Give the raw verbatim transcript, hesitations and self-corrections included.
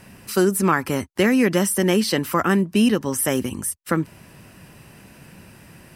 Foods Market. They're your destination for unbeatable savings. From